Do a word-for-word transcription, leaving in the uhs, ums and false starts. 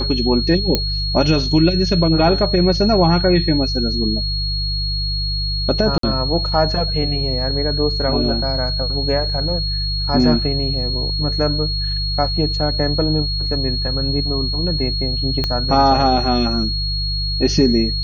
कुछ बोलते हो। और रसगुल्ला जैसे बंगाल का फेमस है ना, वहां का भी फेमस है रसगुल्ला, पता है तुम्हें? हाँ वो खाजा फेनी है यार, मेरा दोस्त राहुल हाँ बता रहा था, वो गया था ना। खाजा हम्म। फेनी है वो, मतलब काफी अच्छा टेम्पल में मतलब मिलता है, मंदिर में उन लोग ना देते हैं घी के साथ हाँ बनता है हाँ वो। हाँ हाँ, इसीलिए